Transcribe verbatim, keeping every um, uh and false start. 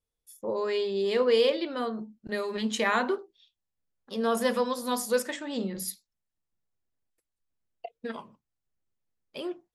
Foi eu, ele, meu, meu enteado, e nós levamos os nossos dois cachorrinhos. Não.